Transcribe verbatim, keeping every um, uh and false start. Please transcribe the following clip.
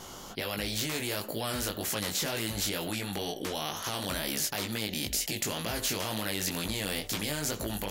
ya wa Nigeria kuanza kufanya challenge ya wimbo wa Harmonize I Made It, kitu ambacho Harmonize mwenyewe kimeanza kumpa